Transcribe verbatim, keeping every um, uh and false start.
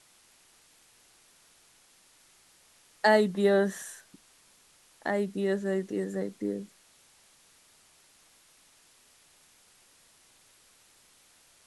Ay, Dios. Ay, Dios, ay, Dios, ay, Dios.